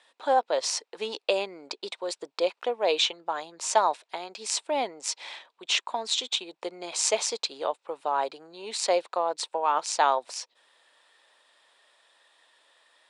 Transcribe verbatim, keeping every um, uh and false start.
purpose, the end. It was the declaration by himself and his friends which constitute the necessity of providing new safeguards for ourselves.